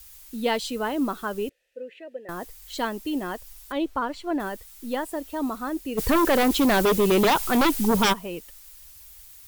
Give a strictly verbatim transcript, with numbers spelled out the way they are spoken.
याशिवाय महावीर, ऋषभनाथ, शांतीनाथ आणि पार्श्वनाथ यासारख्या महान तीर्थंकरांची नावे दिलेल्या अनेक गुहा आहेत.